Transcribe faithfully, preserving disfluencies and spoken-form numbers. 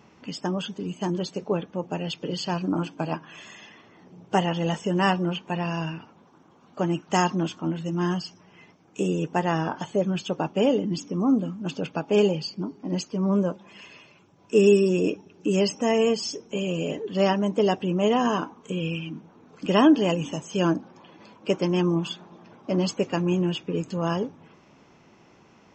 que estamos utilizando este cuerpo para expresarnos, para, para relacionarnos, para conectarnos con los demás y para hacer nuestro papel en este mundo, nuestros papeles, ¿no? En este mundo. Y, y esta es eh, realmente la primera eh, gran realización que tenemos en este camino espiritual,